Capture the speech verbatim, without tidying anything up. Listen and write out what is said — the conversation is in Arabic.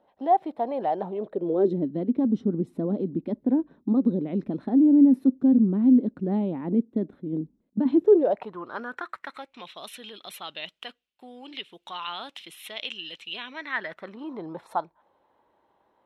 لافتا إلى أنه يمكن مواجهة ذلك بشرب السوائل بكثرة، مضغ العلكة الخالية من السكر مع الإقلاع عن التدخين. باحثون يؤكدون أن طقطقة مفاصل الأصابع تكون لفقاعات في السائل التي يعمل على تليين المفصل.